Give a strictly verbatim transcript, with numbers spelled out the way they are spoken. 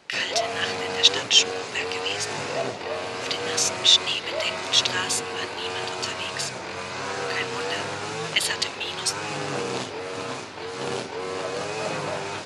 Kalte Nacht in der Stadt Schonberg gewesen. Auf den nassen, schneebedeckten Straßen war niemand unterwegs. Kein Wunder, es hatte Minus.